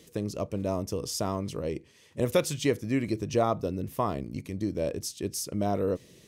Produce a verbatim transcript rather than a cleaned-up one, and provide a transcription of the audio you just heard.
things up and down until it sounds right. And if that's what you have to do to get the job done, then fine, you can do that. It's it's a matter of